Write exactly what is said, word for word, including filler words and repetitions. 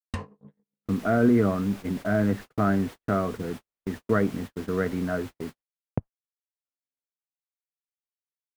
From early on in Ernest Cline's childhood, his greatness was already noted.